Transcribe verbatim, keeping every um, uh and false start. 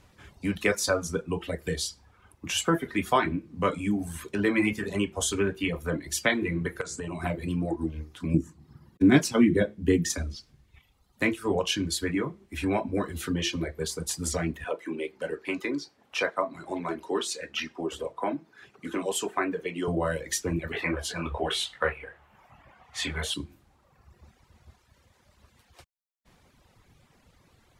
you'd get cells that look like this, which is perfectly fine, but you've eliminated any possibility of them expanding because they don't have any more room to move. And that's how you get big cells. Thank you for watching this video. If you want more information like this that's designed to help you make better paintings, check out my online course at g pores dot com. You can also find the video where I explain everything that's in the course right here. See you guys soon.